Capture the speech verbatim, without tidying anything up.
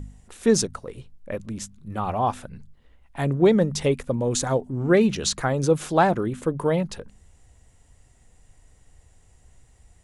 physically, at least not often, and women take the most outrageous kinds of flattery for granted.